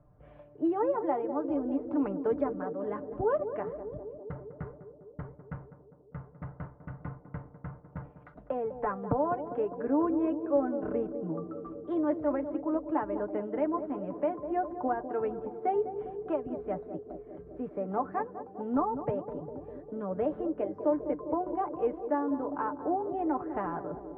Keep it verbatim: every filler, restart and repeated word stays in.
Y hoy hablaremos de un instrumento llamado la puerca. El tambor que gruñe con ritmo. Y nuestro versículo clave lo tendremos en Efesios cuatro veintiséis, que dice así: si se enojan, no pequen, no dejen que el sol se ponga estando aún enojados.